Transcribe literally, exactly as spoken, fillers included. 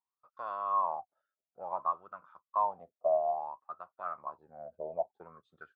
약간 너가 나보단 가까우니까 바닷바람 맞으면서 음악 들으면 진짜